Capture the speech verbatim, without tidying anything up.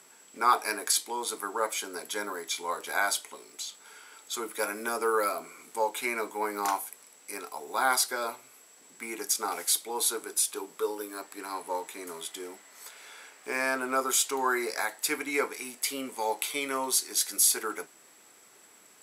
not an explosive eruption that generates large ash plumes. So we've got another um, volcano going off in Alaska. Be it it's not explosive, it's still building up, you know how volcanoes do. And another story, activity of eighteen volcanoes is considered a